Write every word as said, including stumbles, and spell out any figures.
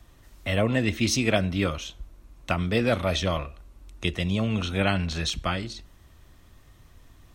Era un edifici grandiós, també de rajol, que tenia uns grans espais